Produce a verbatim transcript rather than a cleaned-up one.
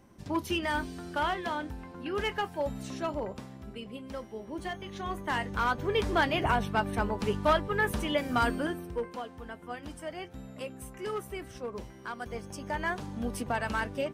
পুচিনা, Kurlon, eureka Forbes সহ বিভিন্ন বহুজাতিক সংস্থার আধুনিক মানের আসবাব সামগ্রী, কল্পনা স্টিল এন্ড মার্বেলস ও কল্পনা ফার্নিচারের এক্সক্লুসিভ শোরুম। আমাদের ঠিকানা মুচিপাড়া মার্কেট,